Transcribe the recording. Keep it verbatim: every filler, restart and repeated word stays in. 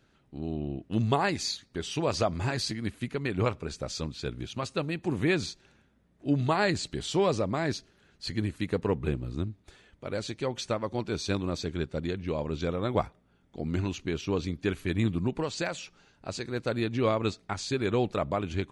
O, o mais, pessoas a mais, significa melhor prestação de serviço. Mas também, por vezes, o mais, pessoas a mais, significa problemas, né? Parece que é o que estava acontecendo na Secretaria de Obras de Araranguá. Com menos pessoas interferindo no processo, a Secretaria de Obras acelerou o trabalho de recuperação